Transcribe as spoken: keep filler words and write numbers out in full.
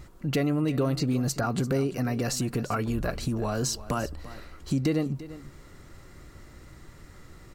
genuinely going to be nostalgia bait, and I guess you could argue that he was, but he didn't